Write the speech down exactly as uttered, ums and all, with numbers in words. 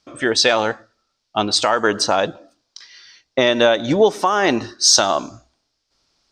if you're a sailor, on the starboard side. And uh, you will find some